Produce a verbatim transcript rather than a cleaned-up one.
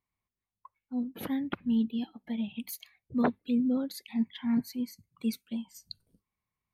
Outfront Media operates both billboards and transit displays.